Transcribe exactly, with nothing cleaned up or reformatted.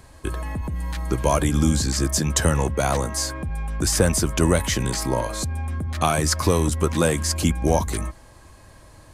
The body loses its internal balance. The sense of direction is lost. Eyes close, but legs keep walking.